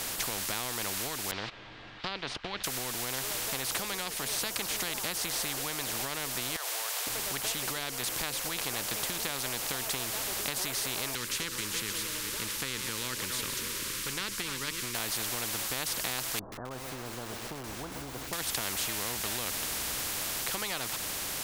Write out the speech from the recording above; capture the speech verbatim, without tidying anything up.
twelve Bowerman Award winner, Honda Sports Award winner, and is coming off her second straight S E C Women's Runner of the Year award, which she grabbed this past weekend at the two thousand thirteen S E C Indoor Championships in Fayetteville, Arkansas. But not being recognized as one of the best athletes L S U has ever seen wouldn't be the first time she were overlooked. Coming out of